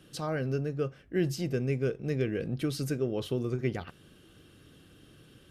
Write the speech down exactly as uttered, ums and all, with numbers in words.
杀人的那个日记的那个那个人，就是这个我说的这个牙。